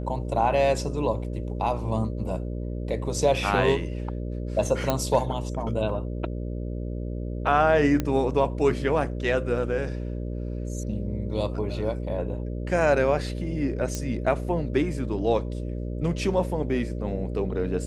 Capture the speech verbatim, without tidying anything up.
contrária a essa do Loki, tipo, a Wanda. O que é que você achou Ai. dessa transformação dela? Ai, do, do apogeu à queda, né? Sim, do apogeu à queda. Cara, eu acho que, assim, a fanbase do Loki não tinha uma fanbase tão, tão grande assim.